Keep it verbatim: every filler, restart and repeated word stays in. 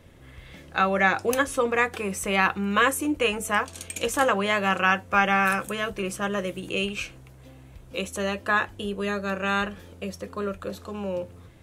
Ahora, una sombra que sea más intensa, esa la voy a agarrar para, voy a utilizar la de B H, esta de acá, y voy a agarrar este color que es como